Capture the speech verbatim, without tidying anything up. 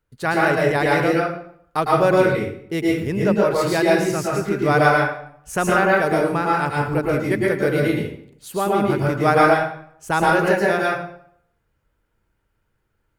चाँदलाई त्यागेर अकबरले एक हिन्द पर्सियाली संस्कृतिद्वारा सम्राटका रूपमा आफूप्रति व्यक्त गरिने स्वामी भक्तिद्वारा साम्राज्यका